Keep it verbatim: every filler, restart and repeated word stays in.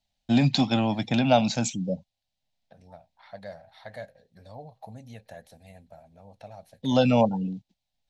كلمته غير هو بيكلمنا عن المسلسل ده. لا، حاجة حاجة اللي هو الكوميديا بتاعت زمان بقى، اللي هو طلعت الله زكريا. ينور عليك.